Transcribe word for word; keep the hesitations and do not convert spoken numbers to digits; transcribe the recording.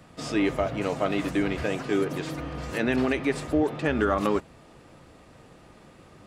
See if I, you know, if I need to do anything to it. Just, and then when it gets fork tender, I'll know it.